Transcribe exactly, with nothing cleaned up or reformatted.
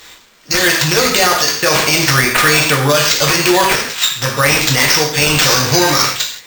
There is no doubt that self-injury creates a rush of endorphins, the brain's natural pain-killing hormones.